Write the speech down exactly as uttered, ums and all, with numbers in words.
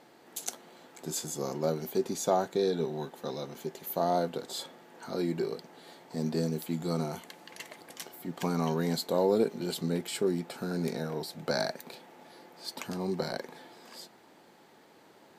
This is a eleven fifty socket. It'll work for eleven fifty-five. That's how you do it. And then if you're gonna, if you plan on reinstalling it, just make sure you turn the arrows back. Just turn them back.